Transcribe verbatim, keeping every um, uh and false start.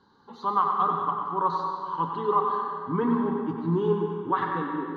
صنع اربع فرص خطيره، منهم اثنين واحده